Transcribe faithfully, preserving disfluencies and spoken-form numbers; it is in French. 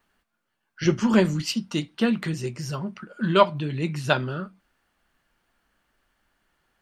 Je pourrais vous citer quelques exemples lors de l'examen